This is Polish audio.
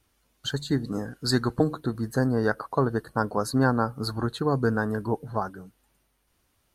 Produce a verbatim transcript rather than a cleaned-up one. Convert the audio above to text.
Przeciwnie, z jego punktu widzenia jakkolwiek nagła zmiana zwróciłaby na niego uwagę.